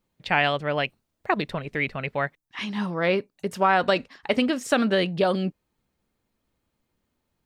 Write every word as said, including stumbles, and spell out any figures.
child. We're like probably twenty-three, twenty-four. I know, right? It's wild. Like, I think of some of the young